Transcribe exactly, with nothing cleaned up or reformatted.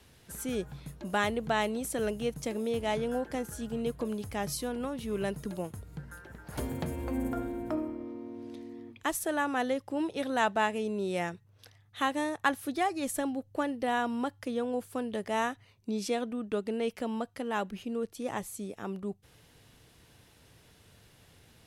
C. Bani bani salangir charme ga yango kan signe communication non violente bon. Assalamu alaikum ir labarai niya. Hagan alfujaje sambu kwanda makka yango fondaga Niger du dognai kan makka labu hinoti asi amdu.